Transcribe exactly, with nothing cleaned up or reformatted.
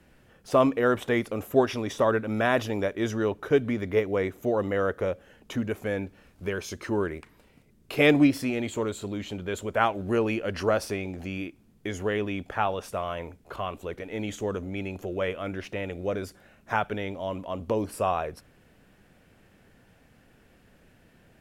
Some Arab states unfortunately started imagining that Israel could be the gateway for America to defend their security. Can we see any sort of solution to this without really addressing the Israeli-Palestine conflict in any sort of meaningful way, understanding what is happening on, on both sides?